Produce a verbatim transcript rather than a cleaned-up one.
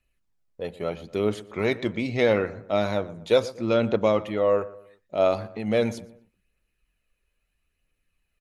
Thank you, Ashutosh. Great to be here. I have just learned about your uh, immense